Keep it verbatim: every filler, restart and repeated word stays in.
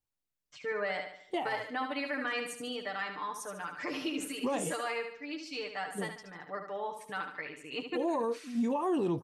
through it, yeah. but nobody reminds me that I'm also not crazy. Right. So I appreciate that sentiment. Yeah. We're both not crazy. Or you are a little